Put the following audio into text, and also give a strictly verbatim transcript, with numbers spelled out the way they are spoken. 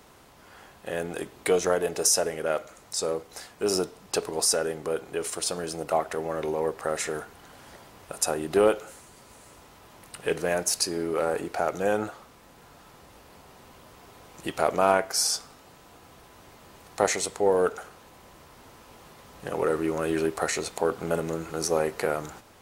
and it goes right into setting it up. So this is a typical setting, but if for some reason the doctor wanted a lower pressure, that's how you do it. Advance to uh, E PAP min, E PAP max, pressure support, you know, whatever you want. Usually pressure support minimum is like um,